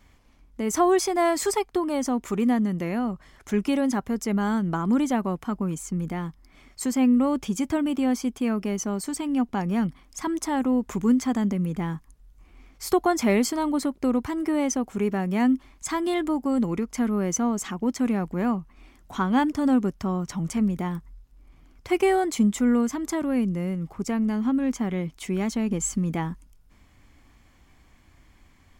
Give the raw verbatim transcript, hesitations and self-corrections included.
네, 서울 시내 수색동에서 불이 났는데요. 불길은 잡혔지만 마무리 작업하고 있습니다. 수색로 디지털미디어 시티역에서 수색역 방향 삼 차로 부분 차단됩니다. 수도권 제일순환고속도로 판교에서 구리 방향 상일 부근 오, 육 차로에서 사고 처리하고요. 광암터널부터 정체입니다. 퇴계원 진출로 삼 차로에 있는 고장난 화물차를 주의하셔야겠습니다.